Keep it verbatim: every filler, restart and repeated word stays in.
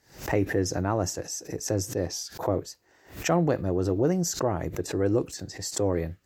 paper's analysis. It says this, quote, John Whitmer was a willing scribe but a reluctant historian.